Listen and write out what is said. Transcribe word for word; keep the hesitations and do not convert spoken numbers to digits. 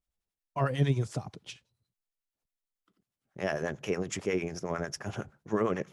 are ending in stoppage. Yeah, then Caitlin Chookagian's the one that's going to ruin it